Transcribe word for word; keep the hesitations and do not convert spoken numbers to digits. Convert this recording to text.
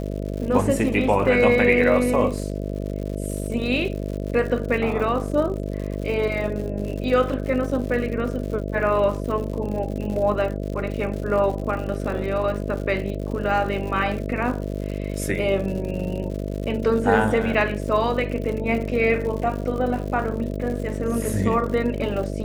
No ¿Vos sé decís si tipo viste... retos peligrosos? Sí, retos peligrosos. Ah. Eh, y otros que no son peligrosos, pero son como moda. Por ejemplo, cuando salió esta película de Minecraft. Sí. Eh, entonces ah. se viralizó de que tenían que botar todas las palomitas y hacer un sí. desorden en los